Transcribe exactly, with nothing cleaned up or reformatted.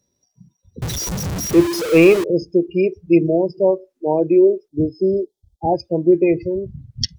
Its aim is to keep the most of modules busy as computations